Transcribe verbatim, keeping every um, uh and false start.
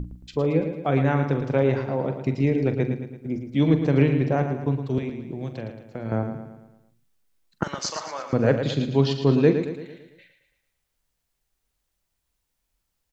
شوية أي نعم أنت بتريح أوقات كتير، لكن يوم التمرين بتاعك بيكون طويل ومتعب. فأنا الصراحة ما ما لعبتش البوش بول ليج.